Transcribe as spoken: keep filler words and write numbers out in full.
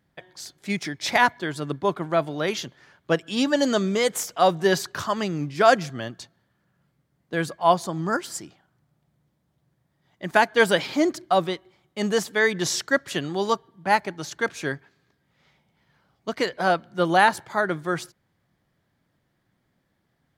future chapters of the book of Revelation. But even in the midst of this coming judgment, there's also mercy. In fact, there's a hint of it in this very description. We'll look back at the scripture. Look at uh, the last part of verse